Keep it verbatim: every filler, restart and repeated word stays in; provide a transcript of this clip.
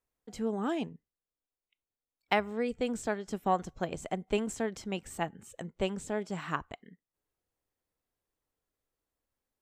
to align. Everything started to fall into place and things started to make sense and things started to happen.